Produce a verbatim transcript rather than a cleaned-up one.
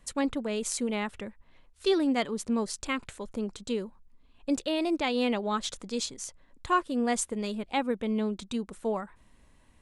went away soon after, feeling that it was the most tactful thing to do, and Anne and Diana washed the dishes, talking less than they had ever been known to do before.